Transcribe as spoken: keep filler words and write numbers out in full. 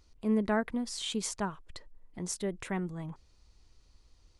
In the darkness, she stopped and stood trembling.